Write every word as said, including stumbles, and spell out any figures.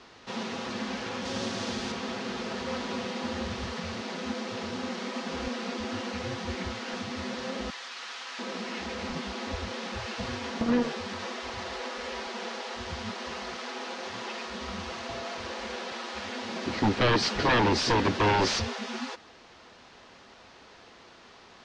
You can very clearly see the bees